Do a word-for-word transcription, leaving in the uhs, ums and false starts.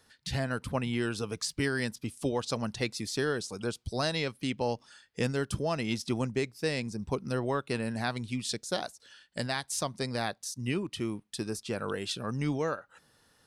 ten or twenty years of experience before someone takes you seriously. There's plenty of people in their twenties doing big things and putting their work in and having huge success. And that's something that's new to, to this generation or newer.